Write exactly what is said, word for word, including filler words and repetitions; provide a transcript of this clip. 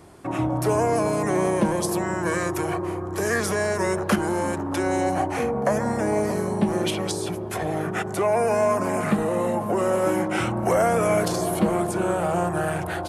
Don't underestimate the things that I could do. I know you wish us apart. Don't want it her way. Well, I just fucked her all night.